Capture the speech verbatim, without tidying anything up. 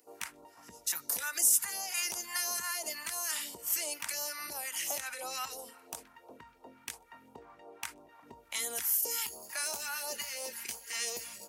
So come and stay tonight, and I think I might have it all. And I thank God every day.